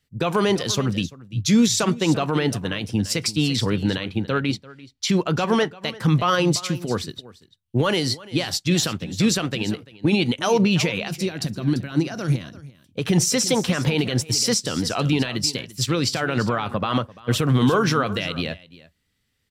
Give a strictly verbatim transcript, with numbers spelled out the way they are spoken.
government as sort of the do something government of the nineteen sixties or even the nineteen thirties to a government that combines two forces. One is, yes, do something, do something. And we need an L B J, F D R type government. But on the other hand, a consistent campaign against the systems of the United States. This really started under Barack Obama. There's sort of a merger of the idea.